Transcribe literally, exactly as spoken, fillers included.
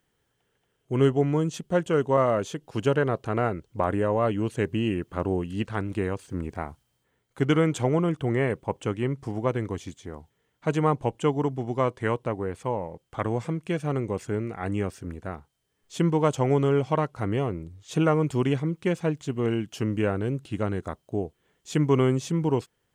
오늘 본문 십팔 절과 십구 절에 나타난 마리아와 요셉이 바로 이 단계였습니다. 그들은 정혼을 통해 법적인 부부가 된 것이지요. 하지만 법적으로 부부가 되었다고 해서 바로 함께 사는 것은 아니었습니다. 신부가 정혼을 허락하면 신랑은 둘이 함께 살 집을 준비하는 기간을 갖고 신부는 신부로서